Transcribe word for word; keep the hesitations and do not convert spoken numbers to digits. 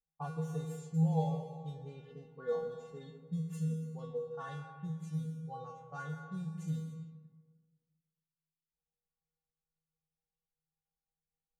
How to say small in Haitian Creole? We say petit. One more time, petit. One last time, petit.